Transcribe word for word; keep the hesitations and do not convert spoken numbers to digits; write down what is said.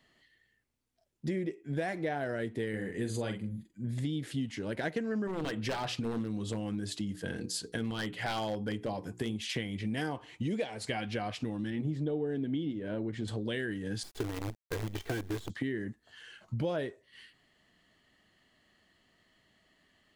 Dude, that guy right there is like the future. Like I can remember when like Josh Norman was on this defense and like how they thought that things change. And now you guys got Josh Norman and he's nowhere in the media, which is hilarious to me that he just kind of disappeared. But